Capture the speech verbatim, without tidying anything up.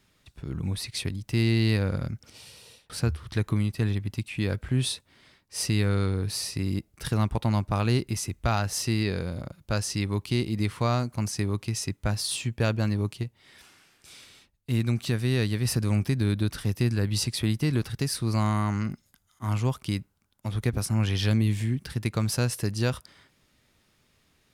l'homosexualité, euh, tout ça, toute la communauté L G B T Q I A plus, c'est, euh, c'est très important d'en parler et c'est pas assez, euh, pas assez évoqué. Et des fois, quand c'est évoqué, c'est pas super bien évoqué. Et donc, il y avait, il y avait cette volonté de, de traiter de la bisexualité, de le traiter sous un, un genre qui est, en tout cas, personnellement, j'ai jamais vu traité comme ça, c'est-à-dire